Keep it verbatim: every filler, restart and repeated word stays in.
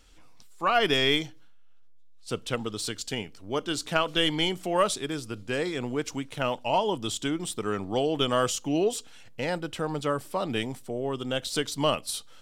Friday, September the sixteenth. What does Count Day mean for us? It is the day in which we count all of the students that are enrolled in our schools and determines our funding for the next six months.